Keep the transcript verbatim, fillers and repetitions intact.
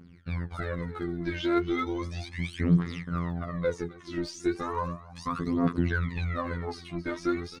Après donc euh, déjà de grosses discussions, euh, bah, c'est, je, c'est un, c'est un photographe que j'aime énormément, c'est une personne aussi